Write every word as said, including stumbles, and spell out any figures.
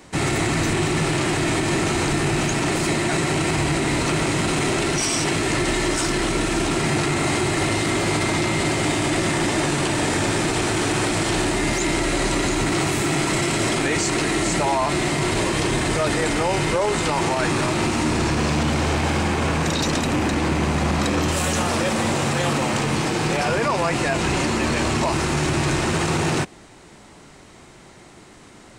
Basically, stop. Goddamn, no road's not wide enough. Yeah, they don't like that many. Fuck.